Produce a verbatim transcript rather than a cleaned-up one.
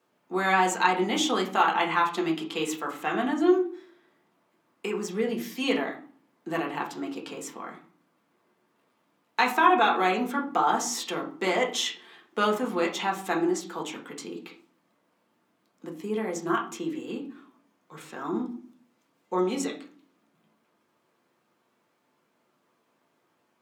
Whereas I'd initially thought I'd have to make a case for feminism, it was really theater that I'd have to make a case for. I thought about writing for Bust or Bitch, both of which have feminist culture critique. But theater is not T V or film or music.